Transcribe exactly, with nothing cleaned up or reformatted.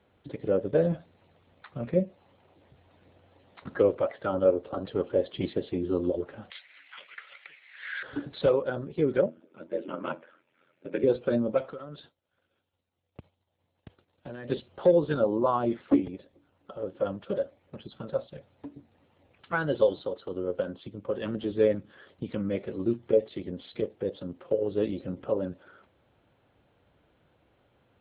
Stick it over there. Okay. Go Pakistan over plan to replace G C S Es with lolcats. So um, here we go. There's my map. The video's playing in the background. And I just pulls in a live feed of um, Twitter, which is fantastic. And there's all sorts of other events. You can put images in, you can make it loop bits, you can skip bits and pause it, you can pull in